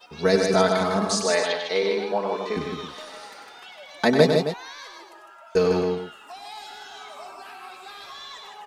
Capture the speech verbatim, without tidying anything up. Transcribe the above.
res.com slash A one oh two. I meant it, though.